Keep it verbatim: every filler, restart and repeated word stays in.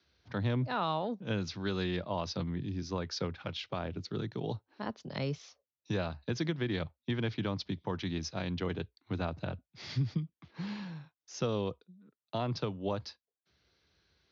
after him. Oh. And it's really awesome. He's like so touched by it. It's really cool. That's nice. Yeah, it's a good video. Even if you don't speak Portuguese, I enjoyed it without that. So on to what